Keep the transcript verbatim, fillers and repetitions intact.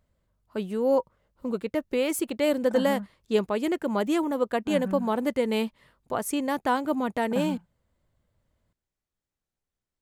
ஐயோ, உங்ககிட்ட பேசிக்கிட்டே இருந்ததுல என் பையனுக்கு மதிய உணவு கட்டி அனுப்ப மறந்துட்டேனே, பசின்னா தாங்க மாட்டானே.